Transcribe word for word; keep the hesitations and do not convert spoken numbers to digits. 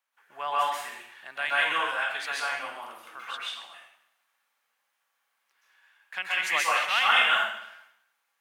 wealthy, and I know, I know that because I know one of them personally. Countries, Countries like, like China, China